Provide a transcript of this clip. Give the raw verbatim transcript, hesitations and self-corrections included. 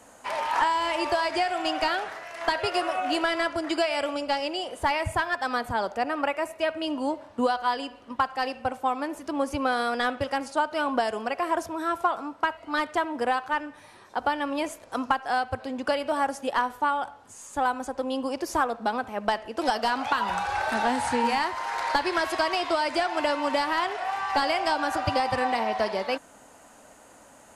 Uh, itu aja Rumingkang. Tapi gimana pun juga ya Rumingkang ini saya sangat amat salut karena mereka setiap minggu dua kali, empat kali performance itu mesti menampilkan sesuatu yang baru. Mereka harus menghafal empat macam gerakan apa namanya empat uh, pertunjukan itu harus dihafal selama satu minggu. Itu salut banget, hebat. Itu nggak gampang. Makasih ya. Tapi masukannya itu aja, mudah-mudahan kalian nggak masuk tiga terendah. Itu aja. Thank